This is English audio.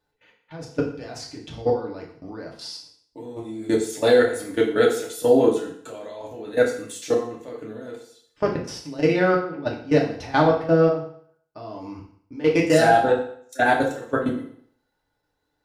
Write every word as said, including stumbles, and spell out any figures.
has the best guitar like riffs. Well, you get Slayer has some good riffs. Their solos are god awful, but they have some strong fucking riffs. Fucking Slayer, like yeah, Metallica, um, Megadeth. Sabbath, Sabbath are pretty